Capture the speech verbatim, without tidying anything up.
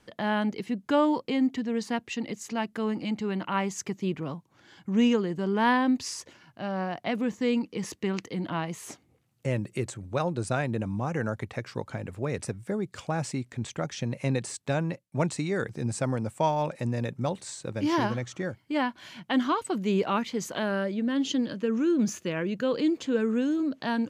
And if you go into the reception, it's like going into an ice cathedral. Really, the lamps, uh, everything is built in ice. And it's well designed in a modern architectural kind of way. It's a very classy construction, and it's done once a year, in the summer and the fall, and then it melts eventually yeah. the next year. Yeah, and half of the artists, uh, you mentioned the rooms there. You go into a room, and